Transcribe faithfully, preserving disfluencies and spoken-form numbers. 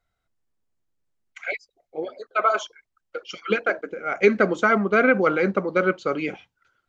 هو أنت بقى ش شُغلتك بتبقى أنت مساعد مدرب والّا أنت مدرب صريح؟